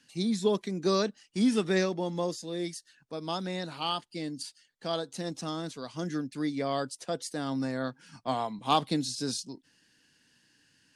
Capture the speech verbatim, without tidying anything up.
He's looking good. He's available in most leagues, but my man Hopkins caught it ten times for one hundred three yards, touchdown there. Um, Hopkins is just